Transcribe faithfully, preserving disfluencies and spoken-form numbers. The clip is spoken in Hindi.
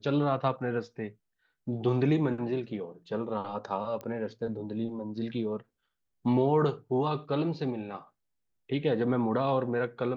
चल रहा था अपने रास्ते धुंधली मंजिल की ओर, चल रहा था अपने रास्ते धुंधली मंजिल की ओर। मोड़ हुआ कलम से मिलना। ठीक है, जब मैं मुड़ा और मेरा कलम